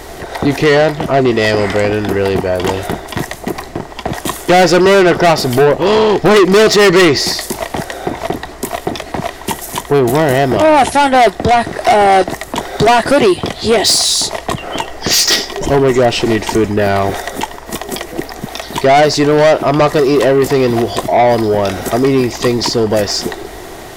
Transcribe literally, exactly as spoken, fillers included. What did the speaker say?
You can? I need ammo, Brandon, really badly. Guys, I'm running across the board. Oh, wait, military base! Wait, where am I? Oh, I found a black, uh, black hoodie. Yes! Oh my gosh, I need food now. Guys, you know what? I'm not gonna eat everything in all in one. I'm eating things so by